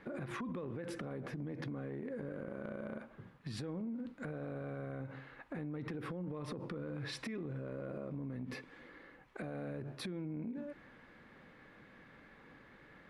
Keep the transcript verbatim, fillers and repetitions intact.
een voetbalwedstrijd met mijn uh, zoon. Uh, en mijn telefoon was op uh, stil uh, moment. Uh, toen